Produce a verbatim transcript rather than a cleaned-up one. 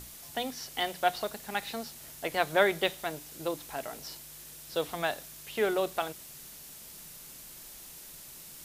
things and WebSocket connections, like they have very different load patterns. So from a pure load balance